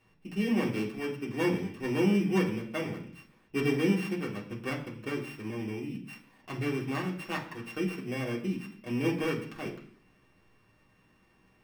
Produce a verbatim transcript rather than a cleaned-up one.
He came one day towards the gloaming to a lonely wood in the fenlands, where the wind shivered like the breath of ghosts among the leaves, and there was not a track or trace of man or beast, and no birds pipe.